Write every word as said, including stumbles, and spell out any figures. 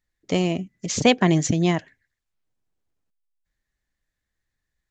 te sepan enseñar.